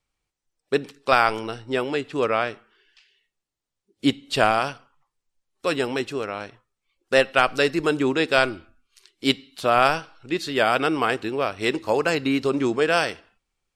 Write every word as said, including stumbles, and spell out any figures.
เป็นกลางนะยังไม่ชั่วร้ายอิจฉาก็ยังไม่ชั่วร้ายแต่ตราบใดที่มันอยู่ด้วยกันอิจฉาริษยานั้นหมายถึงว่าเห็นเขาได้ดีทนอยู่ไม่ได้